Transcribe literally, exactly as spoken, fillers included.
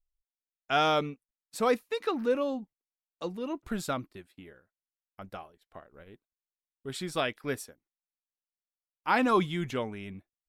Um, so I think a little, a little presumptive here on Dolly's part, right? Where she's like, listen, I know you, Jolene.